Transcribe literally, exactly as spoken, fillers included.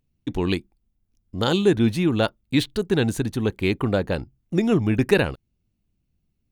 പൊള്ളി! നല്ല രുചിയുള്ള, ഇഷ്ടത്തിനനുസരിച്ചുള്ള കേക്ക് ഉണ്ടാക്കാൻ നിങ്ങൾ മിടുക്കരാണ്.